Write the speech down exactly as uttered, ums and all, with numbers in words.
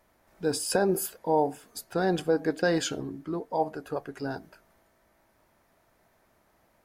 The scents of strange vegetation blew off the tropic land.